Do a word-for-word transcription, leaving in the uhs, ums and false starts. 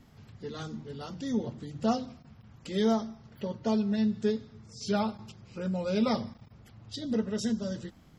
el, el antiguo hospital queda totalmente ya remodelado. Siempre presenta dificultades.